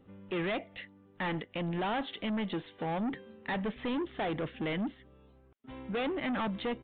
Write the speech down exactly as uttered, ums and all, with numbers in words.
erect and enlarged image is formed at the same side of lens when an object